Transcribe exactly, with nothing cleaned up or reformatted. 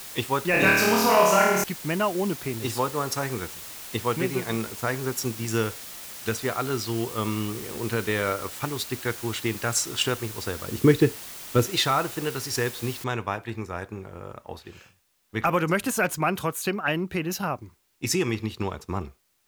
Ich wollt, ja, dazu muss man auch sagen, es gibt Männer ohne Penis. Ich wollte nur ein Zeichen setzen. Ich wollte wirklich ein Zeichen setzen, diese, dass wir alle so ähm, unter der Phallus-Diktatur stehen, das stört mich auch selber. Ich möchte, was ich schade finde, dass ich selbst nicht meine weiblichen Seiten äh, ausleben kann. Wirklich. Aber du möchtest als Mann trotzdem einen Penis haben. Ich sehe mich nicht nur als Mann.